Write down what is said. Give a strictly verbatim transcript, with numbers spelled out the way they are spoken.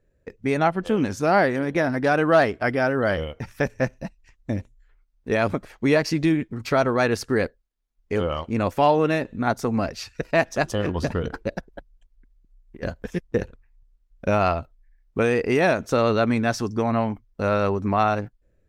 Be an opportunist. All right. And again, I got it right. I got it right. Yeah. Yeah. We actually do try to write a script. It, yeah. You know, following it, not so much. That's a terrible script. Yeah. Yeah. Uh, but yeah, so I mean, that's what's going on uh, with my